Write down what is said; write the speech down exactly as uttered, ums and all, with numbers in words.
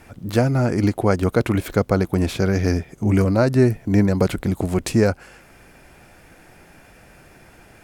Jana ilikuwaje wakati ulifika pale kwenye sherehe? Ulionaje? Nini ambacho kilikuvutia?